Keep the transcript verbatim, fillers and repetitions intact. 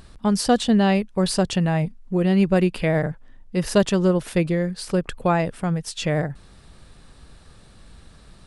On such a night, or such a night, would anybody care if such a little figure slipped quiet from its chair?